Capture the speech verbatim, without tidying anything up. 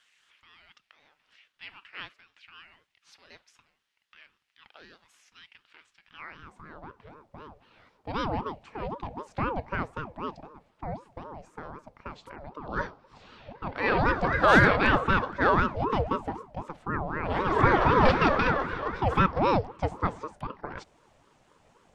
food of their passing through swamps and, and you know, snake-infested areas. But anyway, they tried to get me started to cross that bridge, and the first thing we saw was a crushed armadillo. And I went to the hospital, and I said, "Oh, you think this is, is a front word?" He said, "What does that mean? Just, let's just get crushed."